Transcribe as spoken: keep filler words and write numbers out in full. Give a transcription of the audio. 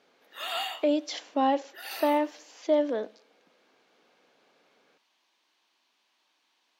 eight five five seven.